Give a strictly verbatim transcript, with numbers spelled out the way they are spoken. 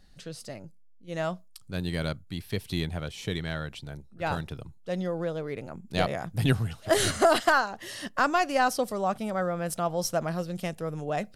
Interesting. You know? Then you got to be fifty and have a shitty marriage and then yeah. return to them. Then you're really reading them. Yep. Yeah, yeah. Then you're really Am I the asshole for locking up my romance novels so that my husband can't throw them away?